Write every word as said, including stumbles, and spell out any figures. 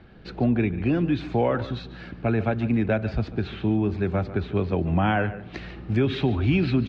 congregando esforços para levar a dignidade dessas pessoas, levar as pessoas ao mar, ver o sorriso